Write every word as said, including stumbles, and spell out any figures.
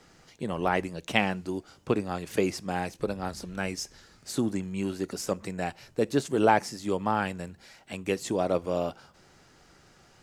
you know, lighting a candle, putting on your face mask, putting on some nice soothing music or something that, that just relaxes your mind and, and gets you out of a